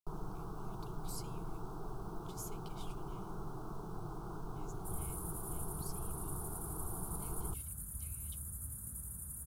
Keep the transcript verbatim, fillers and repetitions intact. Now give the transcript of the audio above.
impossível de ser questionado, mas não é, não é impossível. É da dificuldade.